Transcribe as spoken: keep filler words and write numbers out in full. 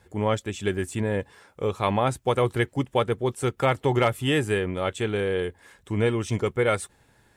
cunoaște și le deține Hamas, poate au trecut, poate pot să cartografieze acele tuneluri și încăperi ascunse.